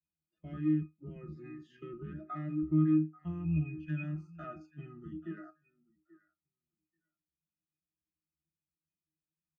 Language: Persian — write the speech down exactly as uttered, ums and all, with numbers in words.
پای بازریز شده الگوریتم‌ها ممکن است تصمیم بگیرند.